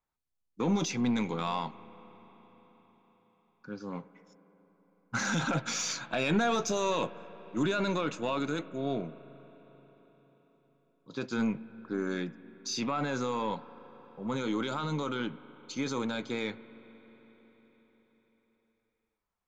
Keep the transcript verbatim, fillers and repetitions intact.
너무 재밌는 거야. 그래서 아, 옛날부터 요리하는 걸 좋아하기도 했고, 어쨌든 그 집안에서 어머니가 요리하는 거를 뒤에서 그냥 이렇게